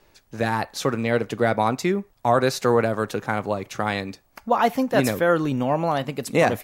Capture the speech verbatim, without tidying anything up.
that sort of narrative to grab onto, artist or whatever, to kind of like try and... Well, I think that's you know, fairly normal, and I think it's part yeah. of